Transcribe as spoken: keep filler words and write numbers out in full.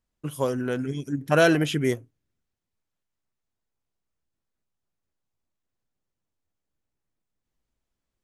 الخ- ال- الطريقه اللي مشي بيها.